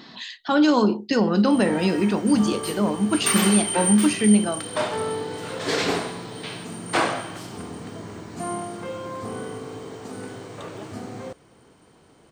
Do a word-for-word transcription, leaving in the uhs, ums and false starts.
他们就对我们东北人有一种误解，觉得我们不吃面，我们不吃那个。